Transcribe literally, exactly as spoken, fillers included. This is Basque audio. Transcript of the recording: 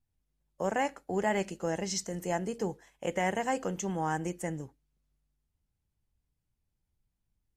Horrek urarekiko erresistentzia handitu eta erregai kontsumoa handitzen du.